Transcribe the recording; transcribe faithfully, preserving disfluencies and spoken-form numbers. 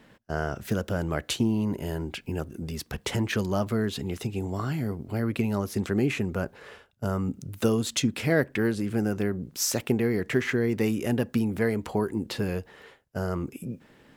uh, Philippa and Martine and, you know, these potential lovers. And you're thinking, why are, why are we getting all this information? But um, those two characters, even though they're secondary or tertiary, they end up being very important to um,